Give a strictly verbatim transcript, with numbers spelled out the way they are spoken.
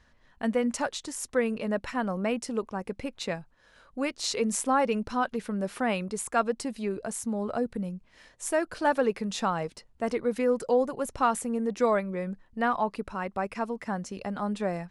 and then touched a spring in a panel made to look like a picture, which, in sliding partly from the frame, discovered to view a small opening, so cleverly contrived that it revealed all that was passing in the drawing-room now occupied by Cavalcanti and Andrea.